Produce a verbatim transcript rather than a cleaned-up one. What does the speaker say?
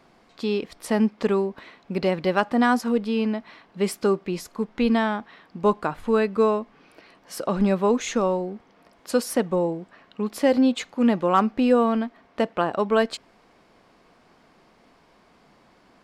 v centru, kde v devatenáct hodin vystoupí skupina Boca Fuego s ohňovou show, co sebou lucerničku nebo lampion, teplé oblečení